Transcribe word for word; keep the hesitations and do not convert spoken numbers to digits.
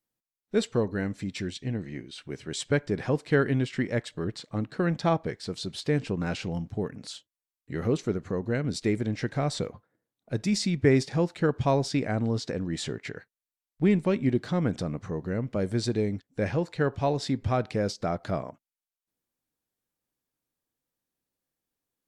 This program features interviews with respected healthcare industry experts on current topics of substantial national importance. Your host for the program is David Introcaso, a D C-based healthcare policy analyst and researcher. We invite you to comment on the program by visiting the healthcare policy podcast dot com.